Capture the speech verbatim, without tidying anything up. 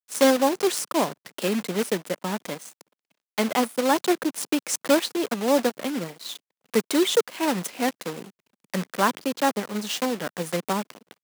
Sir Walter Scott came to visit the artist, and as the latter could speak scarcely a word of English, the two shook hands heartily and clapped each other on the shoulder as they parted.